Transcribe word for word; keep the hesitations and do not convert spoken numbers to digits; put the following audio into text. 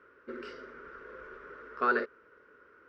قال